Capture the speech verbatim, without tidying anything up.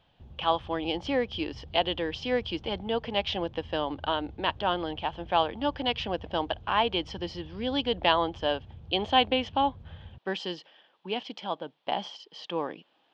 California and Syracuse, editor Syracuse. They had no connection with the film. Um, Matt Donlan, Catherine Fowler, no connection with the film, but I did. So this is really good balance of inside baseball versus we have to tell the best story.